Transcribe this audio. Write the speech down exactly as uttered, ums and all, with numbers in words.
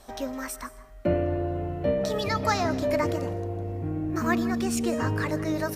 生きました。君の声を聞くだけで周りの景色が軽く色づ